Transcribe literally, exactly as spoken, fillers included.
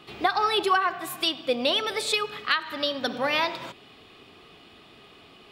Not only do I have to state the name of the shoe, I have to name the brand.